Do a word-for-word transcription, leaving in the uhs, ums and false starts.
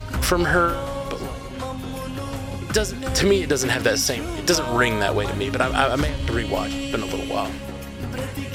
from her, but it doesn't, to me, it doesn't have that same, it doesn't ring that way to me, but I, I may have to rewatch. It's been a little while.